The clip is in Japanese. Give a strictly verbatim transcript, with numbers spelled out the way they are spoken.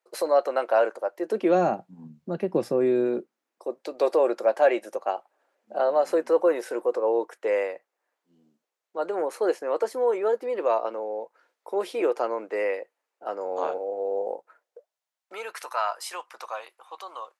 その後なんかあるとかっていう時は、うん、まあ、結構そういうこうドトールとかタリーズとか、うん、あまあそういったところにすることが多くて、うん、まあでもそうですね、私も言われてみればあのコーヒーを頼んであの、はい、ミルクとかシロップとかほとんど